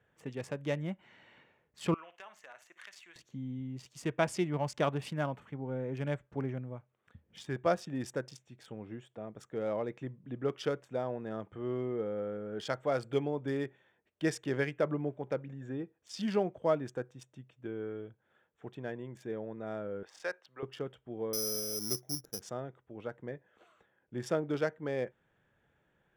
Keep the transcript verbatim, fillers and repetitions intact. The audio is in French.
C'est déjà ça de gagner. Sur le long terme, c'est assez précieux ce qui, ce qui s'est passé durant ce quart de finale entre Fribourg et Genève pour les Genevois. Je sais pas si les statistiques sont justes, hein, parce que alors, avec les, les block shots, là, on est un peu euh, chaque fois à se demander qu'est-ce qui est véritablement comptabilisé. Si j'en crois les statistiques de quarante-neuf Innings, et on a euh, sept block shots pour euh, Lecoultre et cinq pour Jacquemet. Les cinq de Jacquemet,